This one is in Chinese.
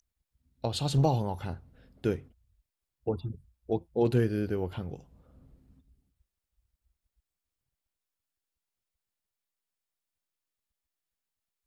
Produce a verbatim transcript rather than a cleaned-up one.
哦，沙尘暴很好看，对，我听我我对对对对，我看过。